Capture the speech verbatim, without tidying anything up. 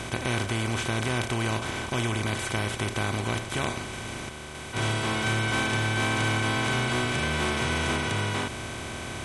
er dé Mustár gyártója a Jolimex Kft. Támogatja.